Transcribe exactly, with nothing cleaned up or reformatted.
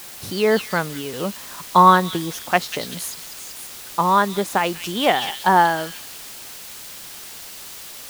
hear from you on these questions, on this idea of